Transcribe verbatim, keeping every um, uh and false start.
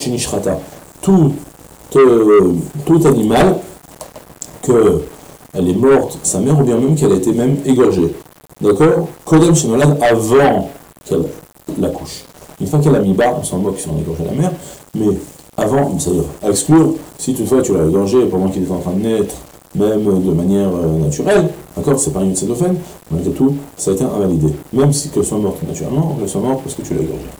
Shinishchata. Tout, euh, tout animal que elle est morte, sa mère, ou bien même qu'elle a été même égorgée. D'accord? Kodem Shinolad, avant qu'elle l'accouche. Une fois qu'elle a mis bas, on s'en moque si on a égorgé la mère, mais avant, ça doit exclure, si toutefois tu l'as égorgé pendant qu'il est en train de naître, même de manière euh, naturelle, d'accord, c'est pas une cédophène, malgré tout, ça a été invalidé. Même si qu'elle soit morte naturellement, elle soit morte parce que tu l'as égorgé.